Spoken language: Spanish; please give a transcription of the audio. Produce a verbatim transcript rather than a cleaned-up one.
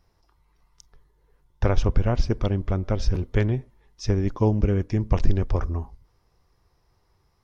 Tras operarse para implantarse el pene, se dedicó un breve tiempo al cine porno.